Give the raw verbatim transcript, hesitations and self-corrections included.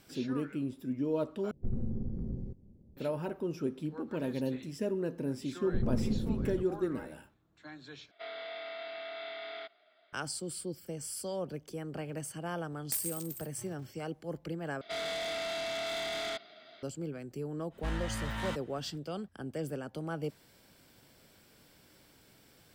Aseguré que instruyó a todos a trabajar con su equipo para garantizar una transición pacífica y ordenada. A su sucesor, quien regresará a la mansión presidencial por primera vez en dos mil veintiuno, cuando se fue de Washington antes de la toma de